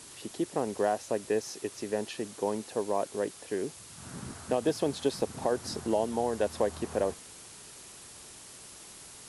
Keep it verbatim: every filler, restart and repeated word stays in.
If you keep it on grass like this, it's eventually going to rot right through. Now this one's just a parts lawnmower, that's why I keep it out